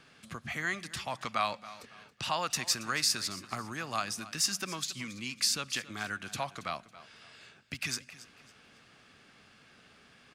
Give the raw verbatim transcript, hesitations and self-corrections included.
Preparing to talk about politics and racism, I realized that this is the most unique subject matter to talk about, because